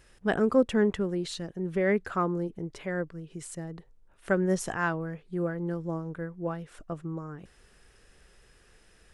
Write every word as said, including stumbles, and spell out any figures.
My uncle turned to Alicia, and very calmly and terribly he said, "From this hour you are no longer wife of mine."